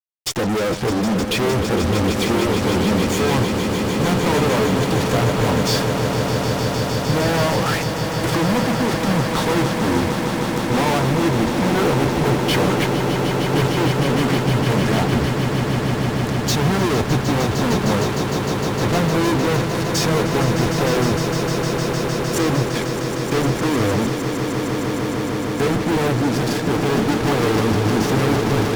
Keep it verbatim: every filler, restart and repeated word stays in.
Steady out phase number two, phase number three, phase number four. Not all the way, just down at once. Now, if we look at this thing closely, while I made the center of the flow chart, this is where everything comes happen. So here we are, fifty-one point one. If I move the center point to say thirty-three, thirty-three degrees is still very good way, and it's another place.